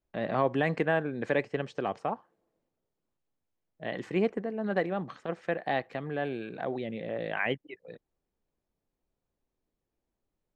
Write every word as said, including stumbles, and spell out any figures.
آه، هو بلانك ده اللي فرق كتير مش تلعب صح؟ آه، الفري هيت ده اللي انا تقريبا بختار فرقه كامله ال- او يعني آه، عادي.